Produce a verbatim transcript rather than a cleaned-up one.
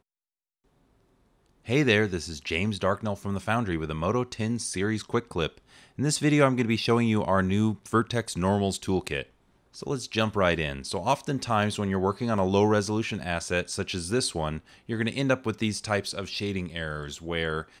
Hey there, this is James Darknell from the Foundry with a Moto ten Series Quick Clip. In this video I'm going to be showing you our new Vertex Normals toolkit. So let's jump right in. So oftentimes when you're working on a low resolution asset such as this one, you're going to end up with these types of shading errors where